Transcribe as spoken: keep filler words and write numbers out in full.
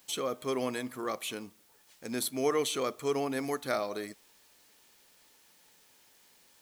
shall I put on incorruption, and this mortal shall I put on immortality.